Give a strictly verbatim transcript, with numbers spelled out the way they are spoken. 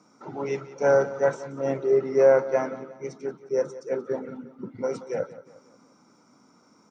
with uh, catchment area can restrict their children to cluster.